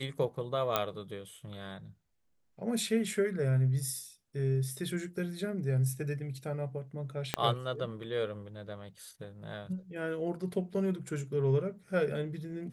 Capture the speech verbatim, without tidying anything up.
İlkokulda vardı diyorsun yani. Ama şey şöyle yani biz e, site çocukları diyeceğim de yani site dedim iki tane apartman karşı karşıya. Anladım, biliyorum ne demek istediğini. Evet. Yani orada toplanıyorduk çocuklar olarak. Her, yani birinin